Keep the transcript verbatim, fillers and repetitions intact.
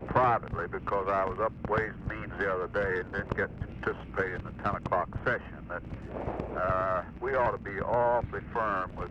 privately because I was up Ways and Means the other day and didn't get to participate in the ten o'clock session that uh, we ought to be awfully firm with